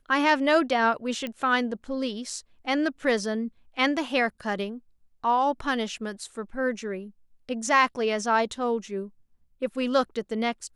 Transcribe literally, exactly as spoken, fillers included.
I have no doubt we should find the police and the prison and the hair-cutting all punishments for perjury, exactly as I told you, if we looked at the next